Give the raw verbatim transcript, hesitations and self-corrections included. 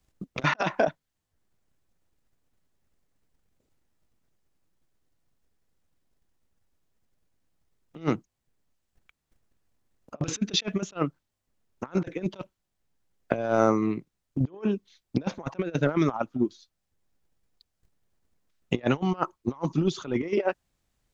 إمم. بس أنت شايف مثلًا عندك إنتر آمم، دول ناس مُعتمدة تمامًا على الفلوس. يعني هم معاهم فلوس خليجية